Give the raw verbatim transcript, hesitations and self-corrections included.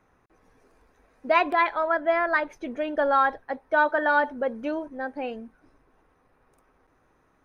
That guy over there likes to drink a lot, uh, talk a lot, but do nothing.